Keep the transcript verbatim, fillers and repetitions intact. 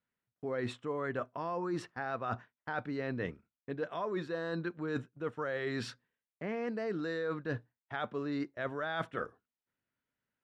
for a story to always have a happy ending and to always end with the phrase, "and they lived happily ever after."